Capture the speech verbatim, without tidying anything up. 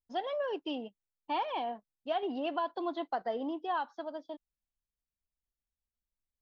जन्म में हुई थी? है? यार ये बात तो मुझे पता ही नहीं थी, आपसे पता चल।